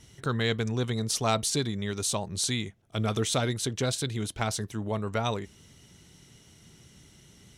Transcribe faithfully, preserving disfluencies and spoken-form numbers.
Or may have been living in Slab City near the Salton Sea. Another sighting suggested he was passing through Wonder Valley.